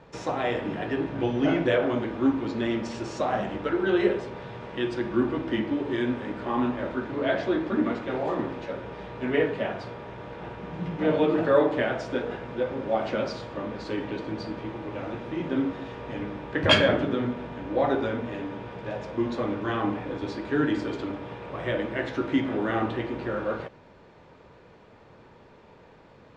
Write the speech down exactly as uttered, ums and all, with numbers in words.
Society. I didn't believe that when the group was named Society, but it really is. It's a group of people in a common effort who actually pretty much get along with each other. And we have cats. We have little feral cats that, that will watch us from a safe distance, and people go down and feed them and pick up after them and water them, and that's boots on the ground as a security system by having extra people around taking care of our cats.